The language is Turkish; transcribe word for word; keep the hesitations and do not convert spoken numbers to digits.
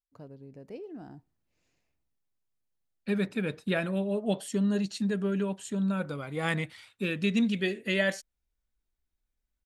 kadarıyla değil mi? Evet, evet, yani o, o opsiyonlar içinde böyle opsiyonlar da var. Yani e, dediğim gibi eğer